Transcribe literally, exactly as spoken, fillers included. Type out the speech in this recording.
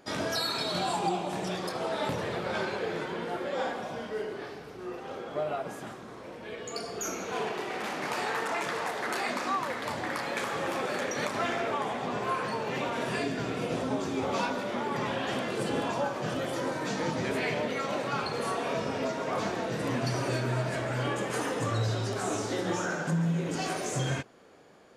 Voilà ça.